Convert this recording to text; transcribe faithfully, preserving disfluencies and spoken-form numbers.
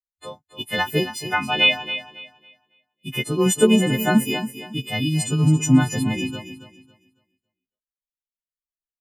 y que la fe se tambalea, y que todo esto viene de Francia, y que ahí es todo mucho más desmedido.